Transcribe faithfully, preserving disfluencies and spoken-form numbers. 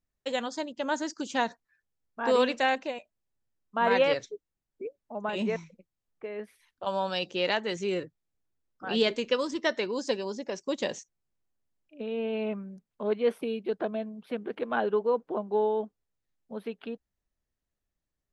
Ya no sé ni qué más escuchar. Tú Mari, ahorita que Mayer, Mariette, ¿sí? O sí, Mariette, que es como me quieras decir. ¿Y a Mariette. ti qué música te gusta? ¿Qué música escuchas? Eh, oye, sí, yo también siempre que madrugo pongo musiquita.